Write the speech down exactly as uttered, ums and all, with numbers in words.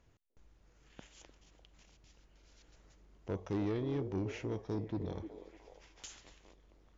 покаяние бывшего колдуна